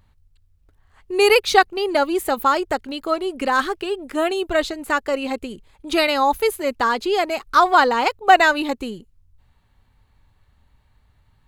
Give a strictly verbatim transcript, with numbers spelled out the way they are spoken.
નિરીક્ષકની નવી સફાઈ તકનીકોની ગ્રાહકે ઘણી પ્રશંસા કરી હતી, જેણે ઓફિસને તાજી અને આવવાલાયક બનાવી હતી.